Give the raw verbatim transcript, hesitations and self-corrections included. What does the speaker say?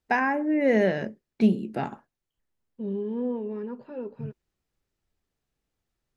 八月底吧。哦，哇，那快了，快了。